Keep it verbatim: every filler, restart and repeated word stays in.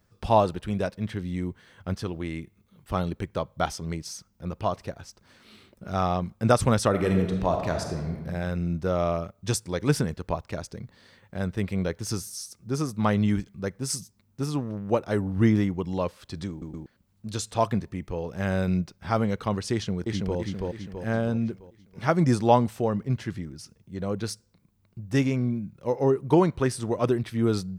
pause between that interview until we finally picked up Basil Meets and the podcast. Um, and that's when I started getting into podcasting and uh, just like listening to podcasting and thinking like, this is this is my new, like this is this is what I really would love to do. Just talking to people and having a conversation with people, people, people and having these long form interviews, you know, just digging or, or going places where other interviewers